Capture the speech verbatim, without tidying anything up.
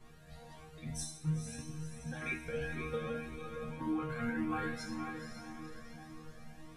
It's ninety-five, one hundred miles.